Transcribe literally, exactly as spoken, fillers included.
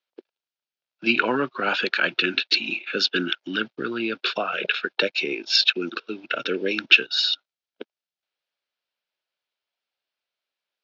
The orographic identity has been liberally applied for decades to include other ranges.